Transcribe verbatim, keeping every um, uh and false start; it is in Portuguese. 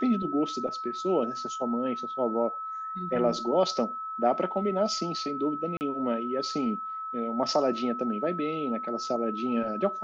depende do gosto das pessoas, né? Se a sua mãe, se a sua avó, uhum. elas gostam, dá para combinar sim, sem dúvida nenhuma. E assim, uma saladinha também vai bem, naquela saladinha de alface,